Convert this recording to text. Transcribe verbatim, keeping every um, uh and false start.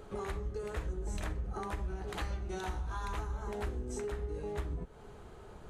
Longer than all the anger I today.